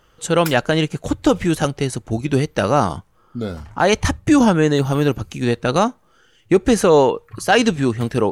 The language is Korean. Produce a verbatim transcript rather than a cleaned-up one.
처럼 약간 이렇게 쿼터 뷰 상태에서 보기도 했다가 네. 아예 탑뷰 화면의 화면으로 바뀌기도 했다가 옆에서 사이드 뷰 형태로